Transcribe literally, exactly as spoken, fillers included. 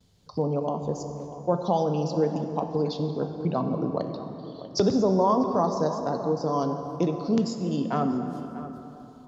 colonial office, or colonies where the populations were predominantly white. So this is a long process that goes on. It includes the um,